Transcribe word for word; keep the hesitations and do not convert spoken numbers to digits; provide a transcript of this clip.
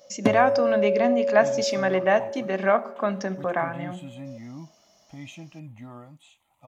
Considerato uno dei grandi classici maledetti del rock contemporaneo.